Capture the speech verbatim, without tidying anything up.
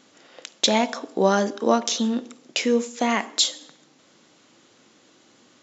Jack was walking too fast.